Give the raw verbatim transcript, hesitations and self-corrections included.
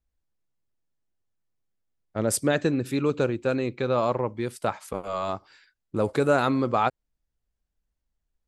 انا سمعت ان في لوتري تاني كده قرب يفتح، فلو كده يا عم بعت.